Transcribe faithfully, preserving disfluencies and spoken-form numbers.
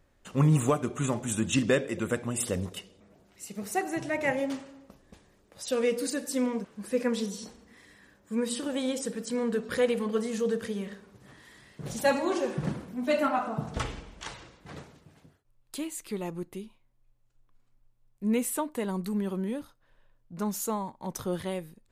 On y voit de plus en plus de djilbab et de vêtements islamiques. C'est pour ça que vous êtes là, Karim. Pour surveiller tout ce petit monde. On fait comme j'ai dit. Vous me surveillez ce petit monde de près les vendredis, jour de prière. Si ça bouge, vous me faites un rapport. Qu'est-ce que la beauté ? Naissant tel un doux murmure, dansant entre rêve